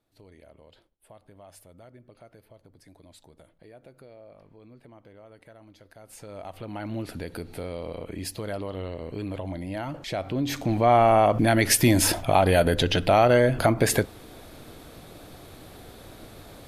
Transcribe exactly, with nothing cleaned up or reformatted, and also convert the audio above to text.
istoria lor, foarte vastă, dar din păcate foarte puțin cunoscută. Iată că în ultima perioadă chiar am încercat să aflăm mai mult decât uh, istoria lor în România și atunci cumva ne-am extins area de cercetare cam peste